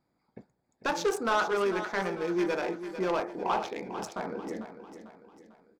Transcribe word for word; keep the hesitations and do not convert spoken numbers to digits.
That's just not really the kind of movie that I feel like watching this time of year.